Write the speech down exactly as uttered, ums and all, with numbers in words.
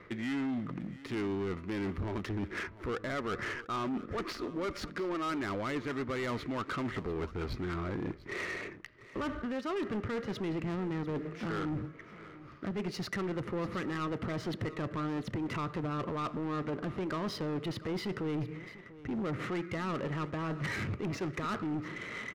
You two have been involved in forever. Um, what's what's going on now? Why is everybody else more comfortable with this now? Well, there's always been protest music, hasn't there? But, sure. Um, I think it's just come to the forefront now. The press has picked up on it. It's being talked about a lot more. But I think also just basically people are freaked out at how bad things have gotten.